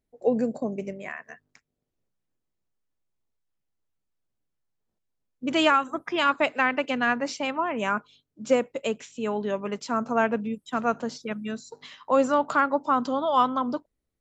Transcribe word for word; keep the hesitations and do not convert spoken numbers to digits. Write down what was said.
O gün kombinim yani. Bir de yazlık kıyafetlerde genelde şey var ya, cep eksiği oluyor. Böyle çantalarda büyük çanta taşıyamıyorsun. O yüzden o kargo pantolonu o anlamda